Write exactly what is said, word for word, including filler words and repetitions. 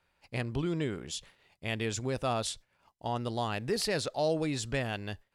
and Blue News and is with us on the line. This has always been